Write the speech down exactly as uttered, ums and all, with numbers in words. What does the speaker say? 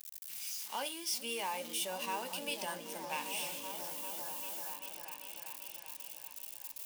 I'll use V I to show how it can be done from Bash.